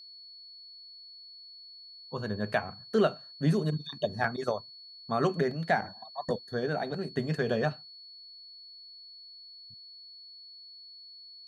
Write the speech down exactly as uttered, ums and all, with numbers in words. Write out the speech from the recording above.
Ô, thời điểm nhập cảng, tức là ví dụ như anh cảnh hàng đi rồi, mà lúc đến cảng nó nộp thuế là anh vẫn bị tính cái thuế đấy à?